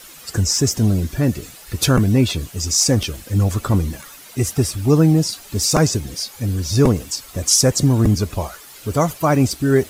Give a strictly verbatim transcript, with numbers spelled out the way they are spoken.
is consistently impending, determination is essential in overcoming them. It's this willingness, decisiveness, and resilience that sets Marines apart. With our fighting spirit,